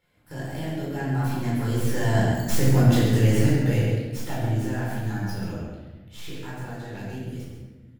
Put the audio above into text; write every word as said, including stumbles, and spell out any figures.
că Erdogan va fi nevoit să se concentreze pe stabilizarea finanțelor și atragerea de investiții.